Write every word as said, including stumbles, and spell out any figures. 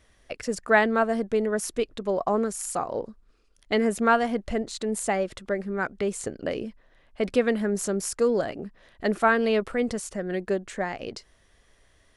His grandmother had been a respectable, honest soul, and his mother had pinched and saved to bring him up decently, had given him some schooling, and finally apprenticed him in a good trade.